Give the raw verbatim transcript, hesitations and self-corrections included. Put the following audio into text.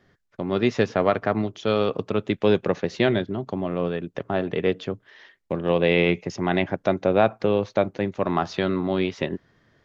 Como dices, abarca mucho otro tipo de profesiones, ¿no? Como lo del tema del derecho, por lo de que se maneja tantos datos, tanta información muy sensible.